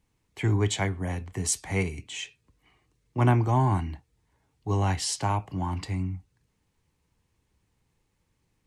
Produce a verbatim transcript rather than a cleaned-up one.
through which I read this page. When I'm gone, will I stop wanting?